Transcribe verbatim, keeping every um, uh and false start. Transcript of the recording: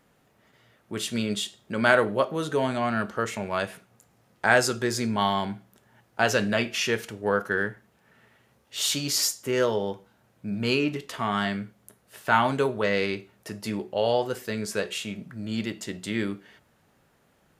which means no matter what was going on in her personal life, as a busy mom, as a night shift worker, she still made time, found a way to do all the things that she needed to do